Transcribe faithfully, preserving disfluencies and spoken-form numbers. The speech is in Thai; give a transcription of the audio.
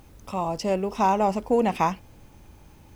ขอเชิญลูกค้ารอสักครู่นะคะ